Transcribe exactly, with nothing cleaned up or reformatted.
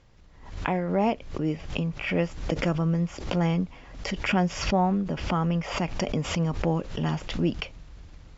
I read with interest the government's plan to transform the farming sector in Singapore last week